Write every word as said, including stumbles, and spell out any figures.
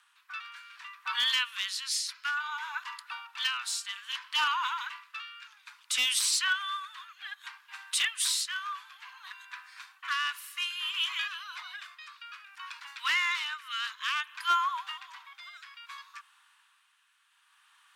Love is a spark lost in the dark. Too soon, too soon, I feel wherever I go.